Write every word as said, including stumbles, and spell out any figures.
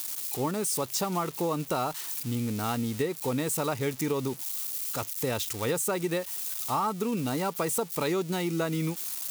ಕೋಣೆ ಸ್ವಚ್ಛ ಮಾಡ್ಕೋ ಅಂತ ನಿಂಗ್ ನಾನಿದೇ ಕೊನೆ ಸಲ ಹೇಳ್ತಿರೋದು. ಕತ್ತೆ ಅಷ್ಟ್ ವಯಸ್ಸಾಗಿದೆ, ಆದ್ರೂ ನಯಾ ಪೈಸ ಪ್ರಯೋಜ್ನ ಇಲ್ಲ ನೀನು.